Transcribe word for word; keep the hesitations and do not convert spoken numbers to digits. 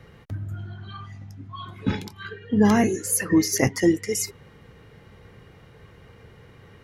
Wise who settled this